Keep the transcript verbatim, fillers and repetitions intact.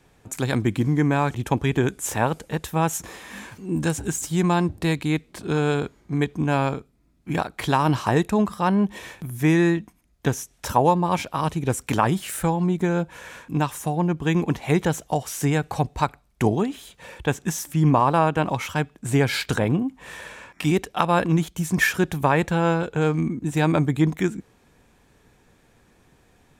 Jetzt gleich am Beginn gemerkt, die Trompete zerrt etwas. Das ist jemand, der geht äh, mit einer ja, klaren Haltung ran, will das Trauermarschartige, das Gleichförmige nach vorne bringen und hält das auch sehr kompakt durch. Das ist, wie Mahler dann auch schreibt, sehr streng, geht aber nicht diesen Schritt weiter. Ähm, Sie haben am Beginn ge-